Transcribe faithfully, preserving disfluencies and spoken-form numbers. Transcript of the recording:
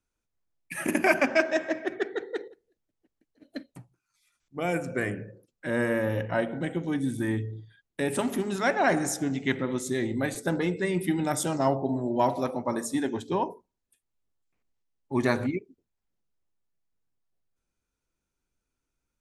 Mas, bem, é, aí como é que eu vou dizer? É, são filmes legais esses que eu indiquei para você aí, mas também tem filme nacional como O Alto da Compadecida, gostou? Ou já viu?